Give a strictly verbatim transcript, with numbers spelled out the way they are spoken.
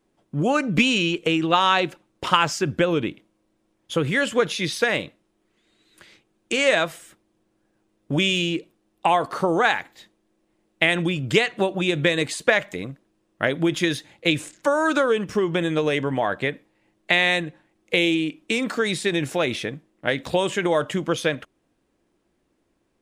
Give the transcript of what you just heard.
would be a live possibility. So here's what she's saying. If we are correct and we get what we have been expecting, right, which is a further improvement in the labor market and a increase in inflation, right, closer to our two percent